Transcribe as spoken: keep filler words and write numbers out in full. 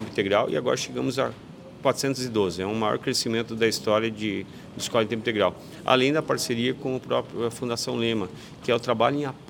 integral e agora chegamos a quatrocentos e doze. É um maior crescimento da história de, de escola em tempo integral. Além da parceria com a própria Fundação Lema, que é o trabalho em apoio